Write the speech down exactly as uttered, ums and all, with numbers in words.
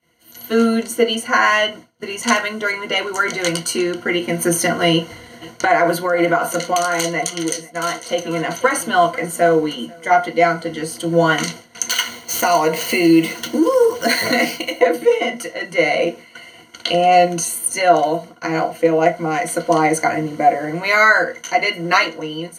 foods that he's had, that he's having during the day. We were doing two pretty consistently, but I was worried about supply and that he was not taking enough breast milk, and so we dropped it down to just one solid food ooh, event a day. And still, I don't feel like my supply has gotten any better. And we are, I did night weans.